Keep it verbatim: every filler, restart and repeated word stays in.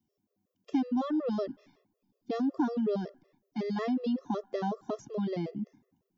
Cameron Road, Yung Kuang Road, and Lai Ming Hotel Cosmoland.